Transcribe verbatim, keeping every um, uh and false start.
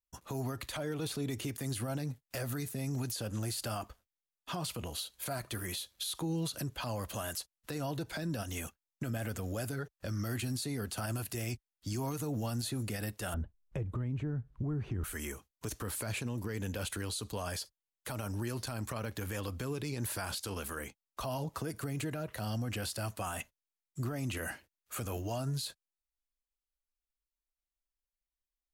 who work tirelessly to keep things running, everything would suddenly stop. Hospitals, factories, schools, and power plants, they all depend on you. No matter the weather, emergency, or time of day, you're the ones who get it done. At Grainger, we're here for you with professional-grade industrial supplies. Count on real-time product availability and fast delivery. Call, click Grainger dot com, or just stop by. Grainger, for the ones